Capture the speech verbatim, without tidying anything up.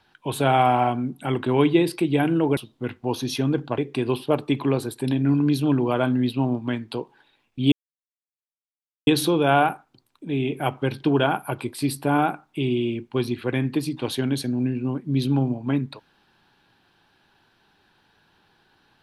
O sea, a lo que voy es que ya han logrado superposición de par- que dos partículas estén en un mismo lugar al mismo momento y eso da eh, apertura a que exista eh, pues diferentes situaciones en un mismo, mismo momento.